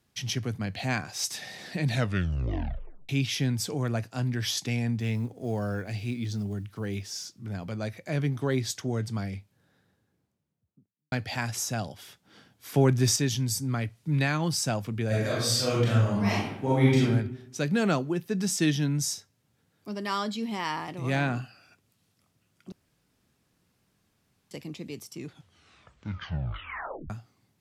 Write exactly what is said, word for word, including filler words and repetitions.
relationship with my past and having patience or like understanding, or I hate using the word grace now, but like having grace towards my my past self for decisions my now self would be like, that was so dumb. Right. What were you doing? It's like, no, no, with the decisions or the knowledge you had. Or yeah. That contributes to.